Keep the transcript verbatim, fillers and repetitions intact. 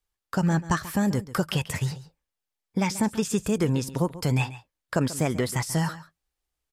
comme un parfum de coquetterie. La simplicité de Miss Brooke tenait, comme celle de sa sœur,